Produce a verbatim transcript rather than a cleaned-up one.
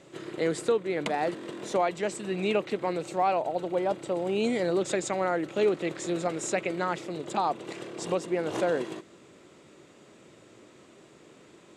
and it was still being bad. So I adjusted the needle clip on the throttle all the way up to lean, and it looks like someone already played with it because it was on the second notch from the top. It's supposed to be on the third.